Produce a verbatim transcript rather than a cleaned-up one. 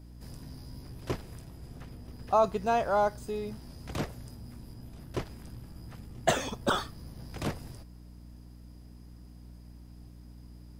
Oh, good night, Roxy.